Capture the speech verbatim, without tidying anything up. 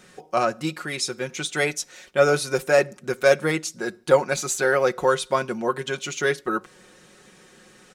uh, decrease of interest rates. Now, those are the Fed the Fed rates that don't necessarily correspond to mortgage interest rates, but are